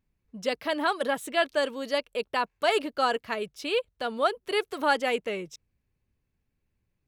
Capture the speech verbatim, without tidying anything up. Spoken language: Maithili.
जखन हम रसगर तरबूजक एकटा पैघ कौर खाइत छी तऽ मन तृप्त भऽ जाइत अछि।